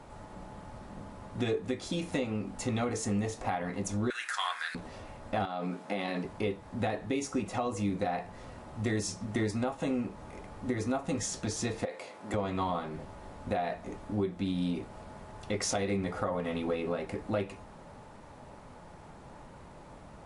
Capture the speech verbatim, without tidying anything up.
the the key thing to notice in this pattern, it's really common, um, and it that basically tells you that there's there's nothing there's nothing specific going on that would be exciting the crow in any way, like like